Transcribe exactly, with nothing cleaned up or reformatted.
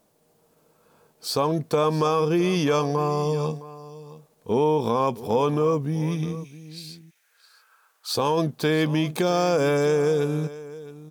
Sancta Maria, ora pro nobis. Sancte Michael,